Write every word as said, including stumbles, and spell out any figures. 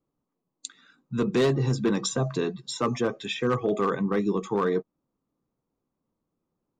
The bid has been accepted, subject to shareholder and regulatory approval.